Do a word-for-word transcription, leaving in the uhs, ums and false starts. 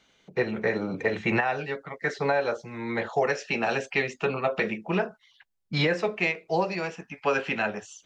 El, el, el final, yo creo que es una de las mejores finales que he visto en una película. Y eso que odio ese tipo de finales.